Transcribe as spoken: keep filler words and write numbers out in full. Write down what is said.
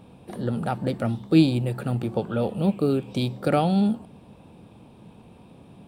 ลำดับได้ประมาณปีในขนมปีพบโลกนู้คือตีกร้อง